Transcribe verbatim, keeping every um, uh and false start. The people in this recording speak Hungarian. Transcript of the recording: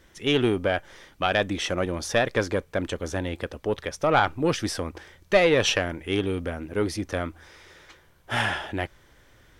élőbe, bár eddig sem nagyon szerkezgettem, csak a zenéket a podcast alá, most viszont teljesen élőben rögzítem. Ne-